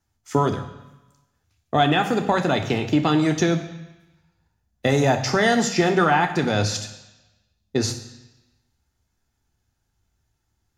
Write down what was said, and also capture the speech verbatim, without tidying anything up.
further. All right, now for the part that I can't keep on YouTube. A uh, transgender activist is